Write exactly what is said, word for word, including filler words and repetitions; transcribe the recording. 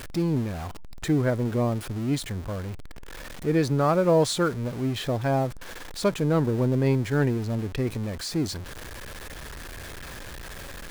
fifteen now, two having gone for the eastern party. It is not at all certain that we shall have such a number when the main journey is undertaken next season.